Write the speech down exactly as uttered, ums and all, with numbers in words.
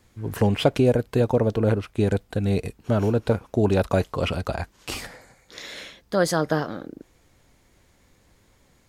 flunssakierrettä ja korvatulehduskierrettä, niin mä luulen, että kuulijat kaikkoisivat aika äkkiä. Toisaalta